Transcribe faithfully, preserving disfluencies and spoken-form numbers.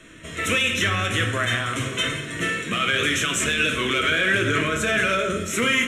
Sweet Georgia Brown, ma belle chancelle pour la belle demoiselle. Sweet